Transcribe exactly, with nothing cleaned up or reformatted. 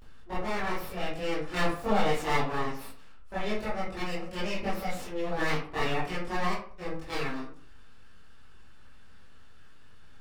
But that was the idea of how foolish I was. For you to obtain any position you like by your intellect and talent.